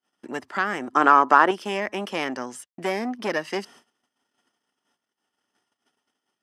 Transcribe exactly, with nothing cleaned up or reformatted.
with Prime on all body care and candles. Then get a fifty